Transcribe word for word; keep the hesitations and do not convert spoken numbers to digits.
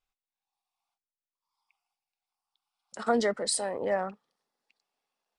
one hundred percent, yeah.